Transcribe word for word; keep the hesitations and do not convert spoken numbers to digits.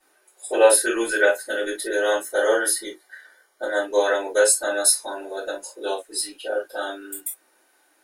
خلاصه روز رفتن به تهران فرا رسید و من بارم و بستم، از خانوادم خداحافظی کردم.